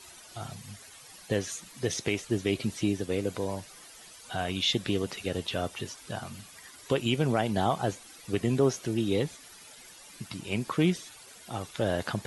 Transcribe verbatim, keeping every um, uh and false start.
um, there's the space, there's vacancies available. Uh, you should be able to get a job. Just, um, but even right now, as within those three years, the increase of uh, companies